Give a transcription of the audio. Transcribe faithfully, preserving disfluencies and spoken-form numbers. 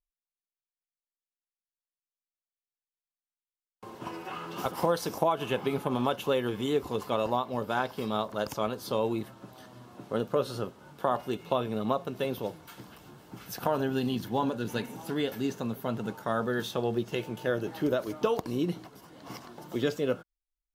Of course, the Quadrajet, being from a much later vehicle, has got a lot more vacuum outlets on it, so we've, we're in the process of properly plugging them up and things. Well, this car only really needs one, but there's like three at least on the front of the carburetor, so we'll be taking care of the two that we don't need. We just need to